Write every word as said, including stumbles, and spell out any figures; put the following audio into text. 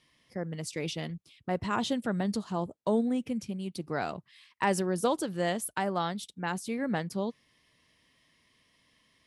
administration, my passion for mental health only continued to grow. As a result of this, I launched Master Your Mental,